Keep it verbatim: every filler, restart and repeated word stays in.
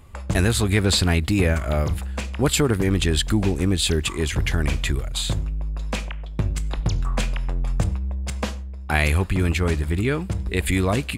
And this will give us an idea of what sort of images Google Image Search is returning to us. I hope you enjoyed the video. If you like,